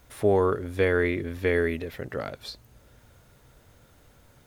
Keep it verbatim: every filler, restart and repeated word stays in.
for very, very different drives.